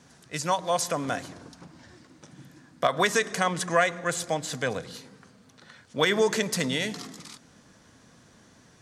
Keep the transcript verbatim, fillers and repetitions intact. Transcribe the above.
is not lost on me. But with it comes great responsibility. We will continue